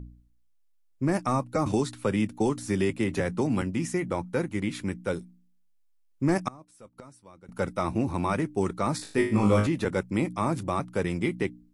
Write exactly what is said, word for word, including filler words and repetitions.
मैं आपका होस्ट फरीदकोट जिले के जैतो मंडी से डॉक्टर गिरीश मित्तल। मैं आप सबका स्वागत करता हूं हमारे पॉडकास्ट टेक्नोलॉजी जगत में। आज बात करेंगे टेक